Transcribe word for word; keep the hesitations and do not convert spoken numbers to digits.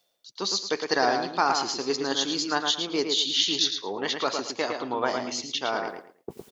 Tyto spektrální pásy se vyznačují značně větší šířkou než klasické atomové emisní čáry.